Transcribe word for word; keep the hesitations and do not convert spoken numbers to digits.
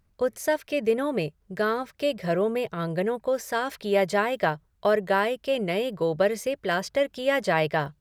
उत्सव के दिनों में गाँव के घरों में आँगनों को साफ किया जाएगा और गाय के नए गोबर से प्लास्टर किया जाएगा।